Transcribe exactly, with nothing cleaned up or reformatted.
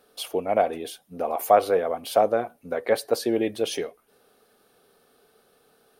Els funeraris de la fase avançada d'aquesta civilització.